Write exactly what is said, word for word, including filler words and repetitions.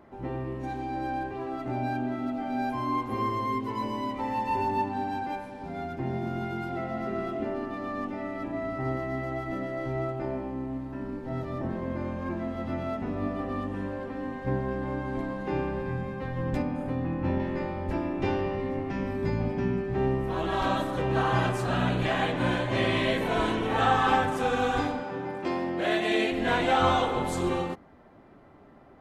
Jou op zoek.